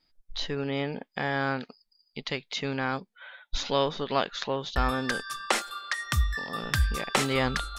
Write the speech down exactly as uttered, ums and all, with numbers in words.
tune in and you take tune out. Slow, so it like slows down in the uh, yeah in the end.